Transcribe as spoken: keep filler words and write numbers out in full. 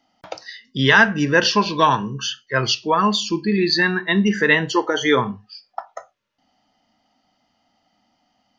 Hi ha diversos gongs, els quals s'utilitzen en diferents ocasions.